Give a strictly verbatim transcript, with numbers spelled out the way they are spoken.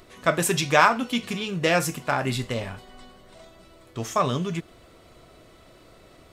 Cabeça de gado que cria em dez hectares de terra. Tô falando de